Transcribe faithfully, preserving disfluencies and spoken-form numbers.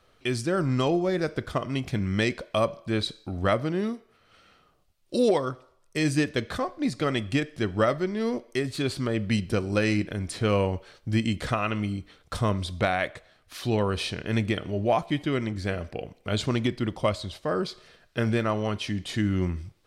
Is there no way that the company can make up this revenue? Or is it the company's going to get the revenue? It just may be delayed until the economy comes back flourishing. And again, we'll walk you through an example. I just want to get through the questions first, and then I want you to